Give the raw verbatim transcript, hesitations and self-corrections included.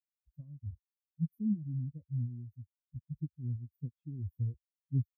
garden. I've seen that in other areas, of particularly sexual assault, with